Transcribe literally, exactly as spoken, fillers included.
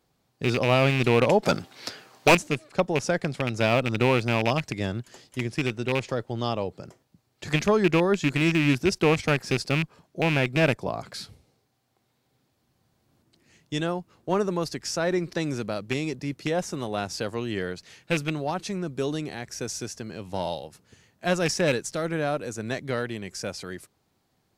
is allowing the door to open. Once the couple of seconds runs out and the door is now locked again, you can see that the door strike will not open. To control your doors, you can either use this door strike system or magnetic locks. You know, one of the most exciting things about being at D P S in the last several years has been watching the building access system evolve. As I said, it started out as a NetGuardian accessory